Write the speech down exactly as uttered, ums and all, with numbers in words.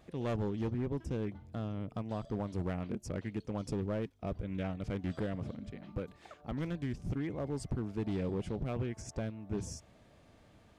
a level, you'll be able to uh, unlock the ones around it. So I could get the one to the right, up, and down if I do Gramophone Jam. But I'm going to do three levels per video, which will probably extend this